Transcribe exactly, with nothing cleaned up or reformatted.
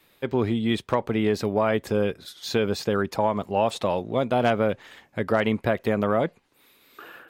People who use property as a way to service their retirement lifestyle, won't that have a, a great impact down the road?